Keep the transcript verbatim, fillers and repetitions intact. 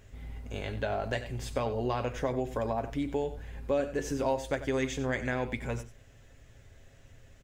and uh, that can spell a lot of trouble for a lot of people. But this is all speculation right now because